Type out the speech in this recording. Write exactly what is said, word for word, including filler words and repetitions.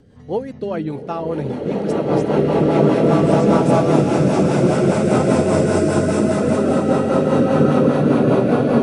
O ito ay yung tao na hindi basta-basta.